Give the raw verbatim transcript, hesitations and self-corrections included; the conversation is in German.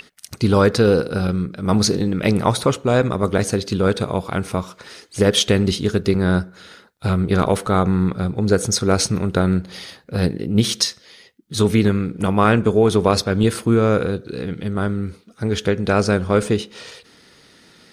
die Leute, ähm, man muss in einem engen Austausch bleiben, aber gleichzeitig die Leute auch einfach selbstständig ihre Dinge, ähm, ihre Aufgaben ähm, umsetzen zu lassen und dann äh, nicht so wie in einem normalen Büro, so war es bei mir früher äh, in, in meinem Angestellten-Dasein häufig,